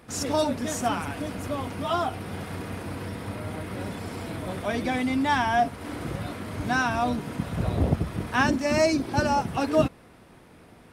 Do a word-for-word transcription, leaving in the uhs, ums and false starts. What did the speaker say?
Cul-de-sac. Are you going in now? Now? Andy, hello, I got